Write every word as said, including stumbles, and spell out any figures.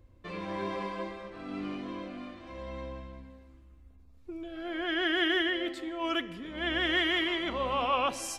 Nature gave us